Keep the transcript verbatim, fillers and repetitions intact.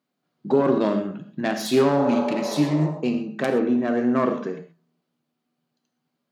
Gordon nació y creció en Carolina del Norte.